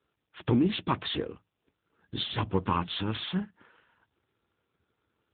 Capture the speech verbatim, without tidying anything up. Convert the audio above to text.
V tom ji spatřil. Zapotácel se